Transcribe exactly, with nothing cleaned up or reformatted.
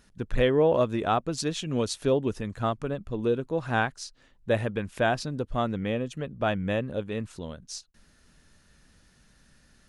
The payroll of the opposition was filled with incompetent political hacks that had been fastened upon the management by men of influence.